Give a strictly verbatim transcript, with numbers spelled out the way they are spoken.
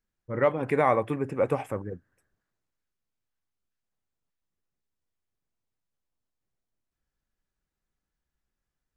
جربها كده على طول، بتبقى تحفة بجد.